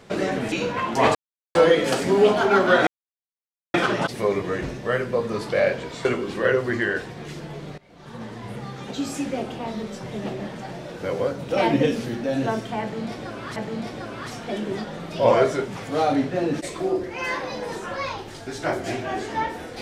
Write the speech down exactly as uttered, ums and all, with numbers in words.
Photo right, right above those badges. But it was right over here. Did you see that cabin painting? That what? Cabin. History, Dennis. Love cabin. Cabin painting. Oh, is it? Robbie, Dennis. Cool. This got me.